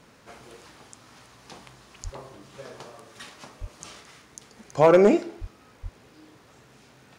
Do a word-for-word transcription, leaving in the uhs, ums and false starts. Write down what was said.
Pardon me?